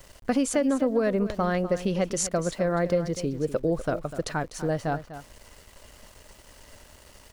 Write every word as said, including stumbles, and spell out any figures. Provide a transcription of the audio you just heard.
But he said not a word implying that he had discovered her identity with the author of the typed letter.